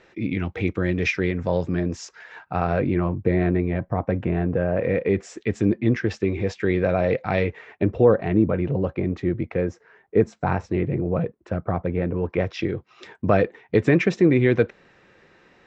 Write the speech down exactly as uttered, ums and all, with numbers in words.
you know, paper industry involvements, uh, you know, banning it, propaganda. It, it's it's an interesting history that I, I implore anybody to look into, because it's fascinating what uh, propaganda will get you. But it's interesting to hear that